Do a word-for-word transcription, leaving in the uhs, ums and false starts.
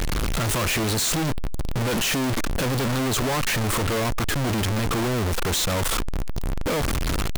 I thought she was asleep, but she evidently was watching for her opportunity to make away with herself. Oh,